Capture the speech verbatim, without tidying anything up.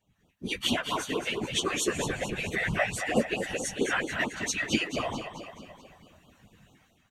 You can't possibly make the choices to make your choices because you're not connected to your default.